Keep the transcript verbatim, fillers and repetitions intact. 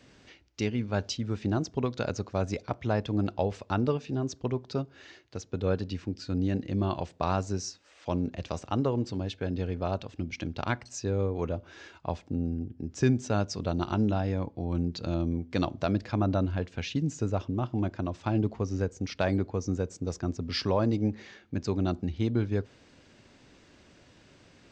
Derivative Finanzprodukte, also quasi Ableitungen auf andere Finanzprodukte. Das bedeutet, die funktionieren immer auf Basis von etwas anderem, zum Beispiel ein Derivat auf eine bestimmte Aktie oder auf einen Zinssatz oder eine Anleihe. Und ähm, genau, damit kann man dann halt verschiedenste Sachen machen. Man kann auf fallende Kurse setzen, steigende Kurse setzen, das Ganze beschleunigen mit sogenannten Hebelwirkungen.